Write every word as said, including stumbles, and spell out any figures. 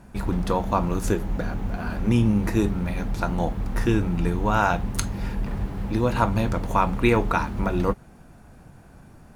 มีคุณโจ๊กความรู้สึกแบบนิ่งขึ้นไหมครับสงบขึ้นหรือว่าหรือว่าทำให้แบบความเกรี้ยวกราดมันลด